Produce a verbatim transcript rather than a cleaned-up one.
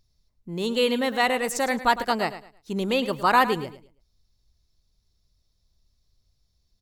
நீங்க இனிமே வேற ரெஸ்டாரண்ட் பாத்துக்கங்க. இனிமே இங்க வராதீங்க.